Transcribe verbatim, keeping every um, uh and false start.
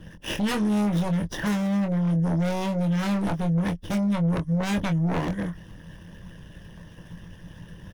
She lives in a town on the land, and I live in my kingdom of mud and water.